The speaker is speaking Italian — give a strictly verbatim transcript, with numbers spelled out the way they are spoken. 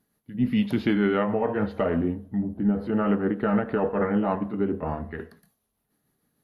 L'edificio è sede della Morgan Stanley, multinazionale americana che opera nell'ambito delle banche.